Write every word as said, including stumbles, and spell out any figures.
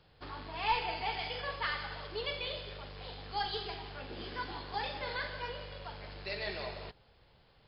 Stene no.